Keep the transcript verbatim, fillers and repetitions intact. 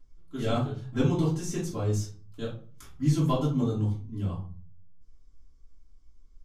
Ja, wenn man doch das jetzt weiß, ja. Wieso wartet man dann noch ein Jahr?